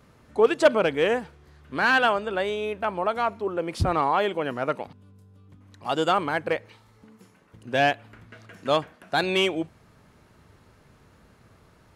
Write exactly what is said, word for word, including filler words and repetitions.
கொதித்த பிறகு மேலே வந்து லைட்டாக மிளகாத்தூளில் மிக்ஸ் ஆன ஆயில் கொஞ்சம் மிதக்கும். அதுதான் மேட்ரே. இந்த தண்ணி உப்பு